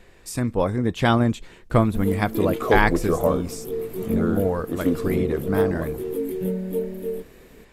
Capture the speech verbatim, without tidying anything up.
simple. I think the challenge comes when you have to like access these in a more like creative manner. And